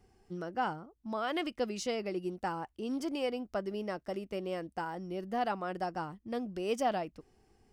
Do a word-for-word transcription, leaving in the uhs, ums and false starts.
ನನ್ ಮಗ ಮಾನವಿಕ ವಿಷಯಗಳಿಗಿಂತ ಇಂಜಿನಿಯರಿಂಗ್ ಪದವಿನ ಕಲಿತೇನೆ ಅಂತ ನಿರ್ಧಾರ ಮಾಡ್ದಾಗ ನಂಗ್ ಬೇಜಾರಾಯ್ತು.